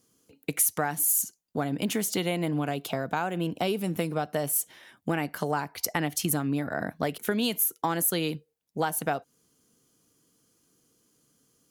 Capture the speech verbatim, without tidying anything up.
express what I'm interested in and what I care about. I mean, I even think about this when I collect N F Ts on Mirror. Like for me, it's honestly less about